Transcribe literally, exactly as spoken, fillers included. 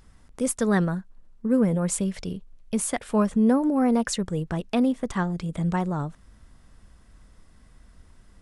This dilemma, ruin or safety, is set forth no more inexorably by any fatality than by love.